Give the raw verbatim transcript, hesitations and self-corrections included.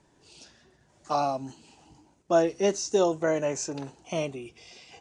Um, but it's still very nice and handy.